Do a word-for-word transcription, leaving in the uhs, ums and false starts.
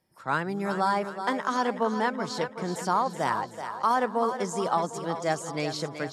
Crime in your life? An Audible membership can solve that. Audible is the ultimate destination for